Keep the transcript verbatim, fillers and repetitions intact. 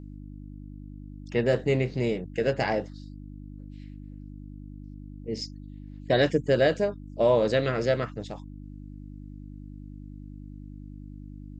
كده اتنين اتنين، كده تعادل. بس تلاتة تلاتة، اه زي ما زي ما احنا، صح.